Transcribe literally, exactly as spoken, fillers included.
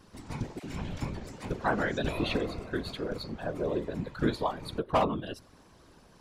The primary beneficiaries of cruise tourism have really been the cruise lines. The problem is